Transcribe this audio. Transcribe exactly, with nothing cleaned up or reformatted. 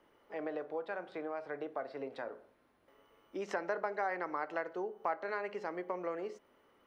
MLA Pocharam Srinivasa Reddy పరిశీలించారు. ఈ సందర్భంగా ఆయన మాట్లాడుతూ పట్టణానికి సమీపంలోని